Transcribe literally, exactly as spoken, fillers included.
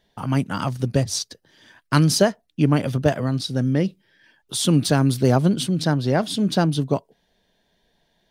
I might not have the best answer. You might have a better answer than me. Sometimes they haven't. Sometimes they have. Sometimes they've got